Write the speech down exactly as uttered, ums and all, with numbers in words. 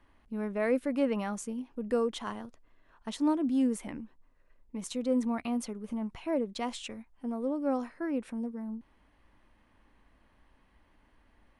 You are very forgiving, Elsie, but go, child. I shall not abuse him." Mister Dinsmore answered with an imperative gesture, and the little girl hurried from the room.